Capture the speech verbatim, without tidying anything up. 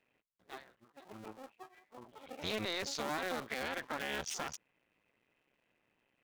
¿Tiene eso algo que ver con el sas?